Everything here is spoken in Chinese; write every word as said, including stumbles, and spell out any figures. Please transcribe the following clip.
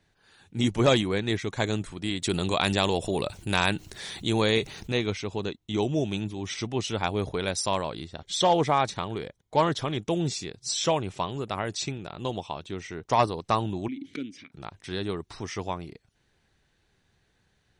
你不要以为那时候开垦土地就能够安家落户了，难，因为那个时候的游牧民族时不时还会回来骚扰一下，烧杀抢掠，光是抢你东西，烧你房子的还是轻的，弄不好就是抓走当奴隶，更惨的，直接就是曝尸荒野。